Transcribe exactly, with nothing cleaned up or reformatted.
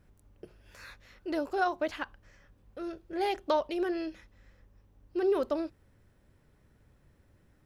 เดี๋ยวค่อยออกไปถามเลขโต๊ะนี่มันมันอยู่ตรง